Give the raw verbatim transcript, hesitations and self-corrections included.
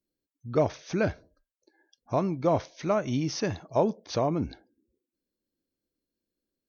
Gafle. Han gafla i seg alt sammen.